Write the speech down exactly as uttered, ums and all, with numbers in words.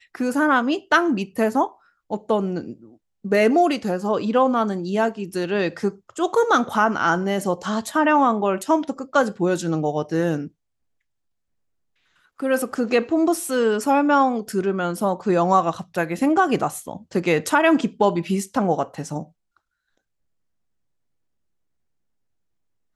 그 사람이 땅 밑에서 어떤 메모리 돼서 일어나는 이야기들을 그 조그만 관 안에서 다 촬영한 걸 처음부터 끝까지 보여주는 거거든. 그래서 그게 폰부스 설명 들으면서 그 영화가 갑자기 생각이 났어. 되게 촬영 기법이 비슷한 것 같아서.